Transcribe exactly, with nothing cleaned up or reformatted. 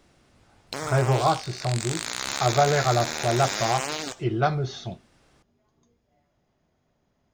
Rêverace sans doute, avalèrent à la fois l'appât et l'hameçon.